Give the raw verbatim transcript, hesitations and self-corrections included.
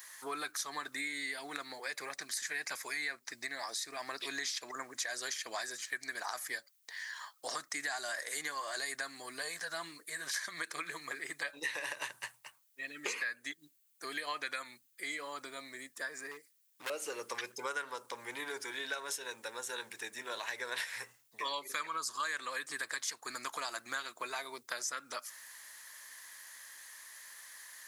بقول لك سمر دي اول لما وقعت ورحت المستشفى لقيتها فوقيه بتديني العصير وعماله تقول لي اشرب، وانا ما كنتش عايز اشرب وعايزه تشربني بالعافيه، واحط ايدي على عيني والاقي دم، اقول لها ايه ده دم؟ ايه ده دم؟ تقول لي امال ايه ده؟ يعني مش تهديني، تقول لي اه ده دم. ايه اه ده دم دي انت عايزه ايه مثلا؟ طب انت بدل ما تطمنيني وتقولي لي لا مثلا انت مثلا بتدين ولا حاجه اه فاهم. انا صغير لو قالت لي ده كاتشب كنا بناكل على دماغك ولا حاجه كنت هصدق.